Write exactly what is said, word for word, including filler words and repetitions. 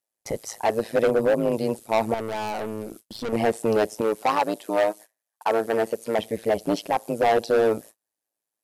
Also für den gehobenen Dienst braucht man ja ähm, hier in Hessen jetzt nur Fachabitur. Aber wenn das jetzt zum Beispiel vielleicht nicht klappen sollte,